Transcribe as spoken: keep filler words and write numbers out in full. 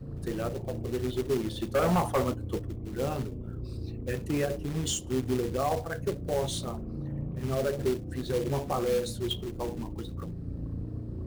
telhado para poder resolver isso. Então é uma forma que eu estou procurando, é ter aqui um estudo legal para que eu possa, na hora que eu fizer alguma palestra ou explicar alguma coisa para